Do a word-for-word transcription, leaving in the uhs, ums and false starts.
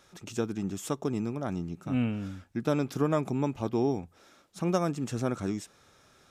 기자들이 이제 수사권이 있는 건 아니니까 음. 일단은 드러난 것만 봐도 상당한 지금 재산을 가지고 있습니다.